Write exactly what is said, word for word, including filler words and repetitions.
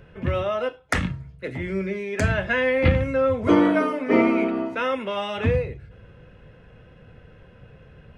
Brother, if you need a hand, we don't need somebody